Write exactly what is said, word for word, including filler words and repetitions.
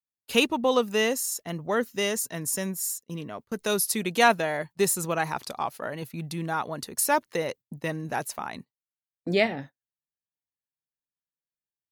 capable of this and worth this. And since, you know, put those two together, this is what I have to offer. And if you do not want to accept it, then that's fine. Yeah.